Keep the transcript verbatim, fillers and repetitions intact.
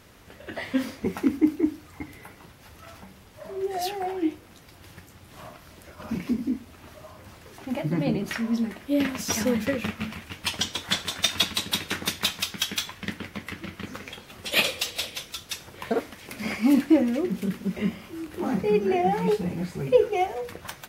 It's recording. Can get them in and see who's like, yes, silly fish. Hello. Hello. Hello.